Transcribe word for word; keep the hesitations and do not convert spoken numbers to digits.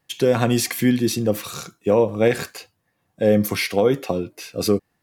habe ich das Gefühl, die sind einfach ja, recht ähm, verstreut halt. Also